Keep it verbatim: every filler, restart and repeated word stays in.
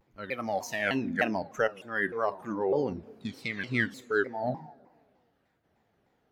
I get them all set and get them all prepped and ready to rock and roll, and you came in here and sprayed them all.